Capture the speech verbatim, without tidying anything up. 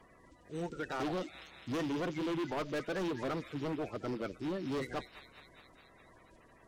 ऊंट कटाना, ये लीवर के लिए भी बहुत बेहतर है, ये वर्म सीजन को खत्म करती है। ये इसका